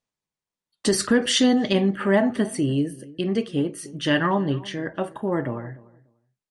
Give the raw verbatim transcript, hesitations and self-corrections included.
Description in parentheses indicates general nature of corridor.